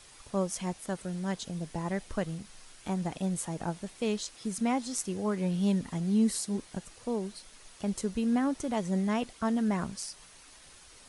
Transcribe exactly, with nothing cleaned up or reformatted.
Clothes had suffered much in the battered pudding and the inside of the fish. His Majesty ordered him a new suit of clothes, and to be mounted as a knight on a mouse.